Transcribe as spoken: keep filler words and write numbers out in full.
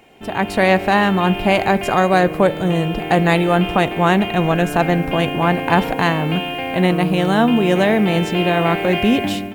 To X-Ray F M on K X R Y Portland at ninety-one point one and one oh seven point one F M. And in Nehalem, Wheeler, Manzanita, Rockaway Beach